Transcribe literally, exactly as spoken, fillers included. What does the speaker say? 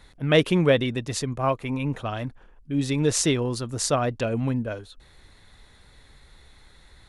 and making ready the disembarking incline, losing the seals of the side dome windows.